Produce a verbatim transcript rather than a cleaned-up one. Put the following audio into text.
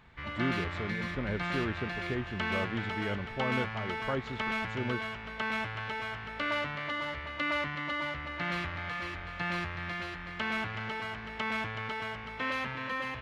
do this, and it's going to have serious implications uh, vis-a-vis unemployment, higher prices for consumers.